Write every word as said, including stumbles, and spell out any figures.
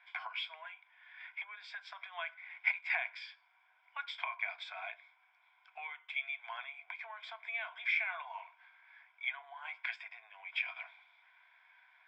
personally, he would have said something like, "Hey, Tex, let's talk outside." Or, "Do you need money? We can work something out. Leave Sharon alone." You know why? Because they didn't know each other.